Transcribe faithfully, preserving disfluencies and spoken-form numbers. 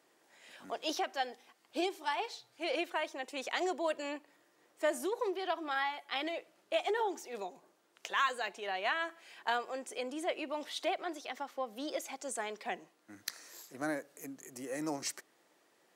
Und ich habe dann hilfreich, hilfreich natürlich angeboten, versuchen wir doch mal eine Erinnerungsübung. Klar, sagt jeder, ja. Und in dieser Übung stellt man sich einfach vor, wie es hätte sein können. Ich meine, die Erinnerung